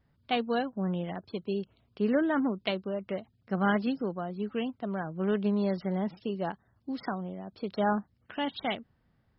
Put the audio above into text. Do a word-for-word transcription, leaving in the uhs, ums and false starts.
တိုက်ပွဲဝင်နေတာဖြစ်ပြီး ဒီလွတ်လပ်မှုတိုက်ပွဲအတွက် ကမ္ဘာကြီးကိုပါ ယူကရိန်းသမ္မတ Volodymyr Zelenskyy က ဦးဆောင်နေတာဖြစ်ကြောင်း Khrushchev